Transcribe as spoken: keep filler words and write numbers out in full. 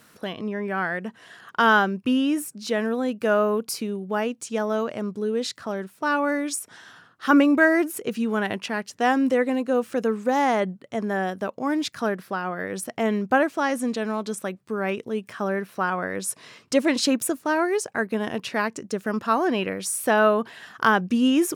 plant in your yard. Um, bees generally go to white, yellow, and bluish colored flowers. Hummingbirds, if you want to attract them, they're going to go for the red and the, the orange-colored flowers. And butterflies in general just like brightly colored flowers. Different shapes of flowers are going to attract different pollinators. So uh, bees